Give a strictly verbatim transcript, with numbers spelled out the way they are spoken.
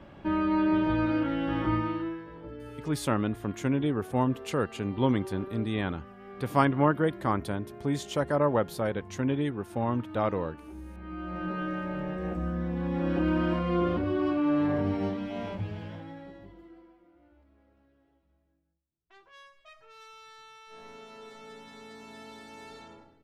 Weekly sermon from Trinity Reformed Church in Bloomington, Indiana. To find more great content, please check out our website at trinity reformed dot org.